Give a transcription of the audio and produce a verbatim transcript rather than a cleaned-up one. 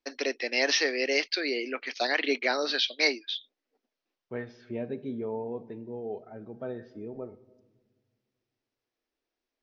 entretenerse, ver esto y los que están arriesgándose son ellos. Pues fíjate que yo tengo algo parecido, bueno,